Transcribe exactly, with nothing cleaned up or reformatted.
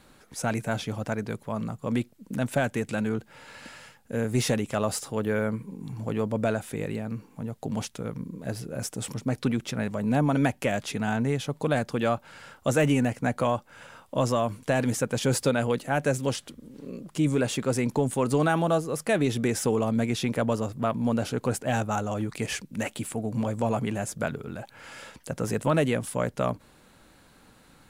szállítási határidők vannak, amik nem feltétlenül viselik el azt, hogy, hogy abba beleférjen, hogy akkor most ez, ezt, ezt most meg tudjuk csinálni, vagy nem, hanem meg kell csinálni, és akkor lehet, hogy a, az egyéneknek a, az a természetes ösztöne, hogy hát ez most kívül esik az én komfortzónámon, az, az kevésbé szólal meg, és inkább az a mondás, hogy akkor ezt elvállaljuk, és neki fogunk, majd valami lesz belőle. Tehát azért van egy ilyen fajta